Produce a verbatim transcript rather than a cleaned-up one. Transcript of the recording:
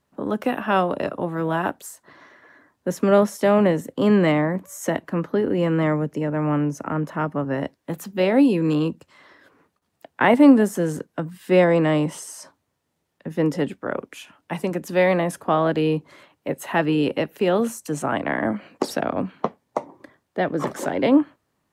But look at how it overlaps. This middle stone is in there. It's set completely in there with the other ones on top of it. It's very unique. I think this is a very nice vintage brooch. I think it's very nice quality. It's heavy. It feels designer. So that was exciting.